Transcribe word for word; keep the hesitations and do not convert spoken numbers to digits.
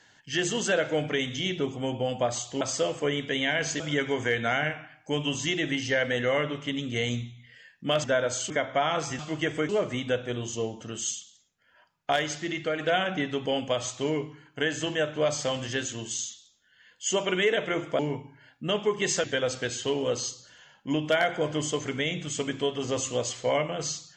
Jesus era compreendido como bom pastor. A ação foi empenhar-se a governar, conduzir e vigiar melhor do que ninguém, mas dar a sua capaz porque foi sua vida pelos outros. A espiritualidade do bom pastor resume a atuação de Jesus. Sua primeira preocupação, não porque sabe pelas pessoas, lutar contra o sofrimento sob todas as suas formas,